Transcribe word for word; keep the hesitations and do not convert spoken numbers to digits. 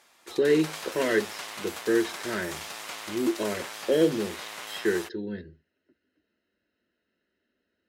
Play cards the first time. You are almost sure to win.